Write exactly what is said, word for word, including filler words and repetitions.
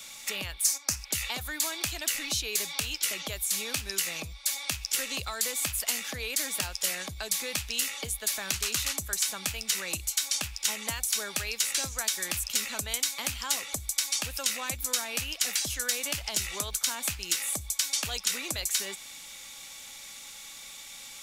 Dance. Everyone can appreciate a beat that gets you moving. For the artists and creators out there, a good beat is the foundation for something great. And that's where Ravesco Records can come in and help. With a wide variety of curated and world-class beats, like remixes,